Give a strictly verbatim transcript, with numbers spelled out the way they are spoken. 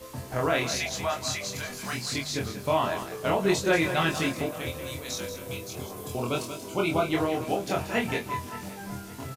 Parade six one six two three six seven five. And on this day in nineteen fourteen, the U S Open men's tournament, twenty-one-year-old Walter Hagen